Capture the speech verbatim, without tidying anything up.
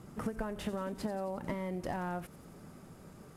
click on Toronto and uh,